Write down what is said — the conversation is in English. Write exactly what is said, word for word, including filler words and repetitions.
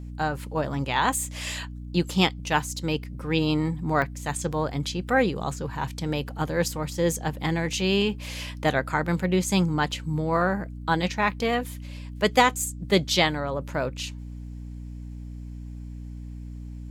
of oil and gas. You can't just make green more accessible and cheaper. You also have to make other sources of energy that are carbon producing much more unattractive. But that's the general approach.